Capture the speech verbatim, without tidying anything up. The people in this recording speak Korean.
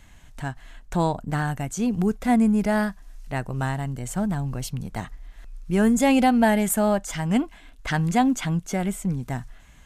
다 더 나아가지 못하느니라 라고 말한 데서 나온 것입니다. 면장이란 말에서 장은 담장 장자를 씁니다.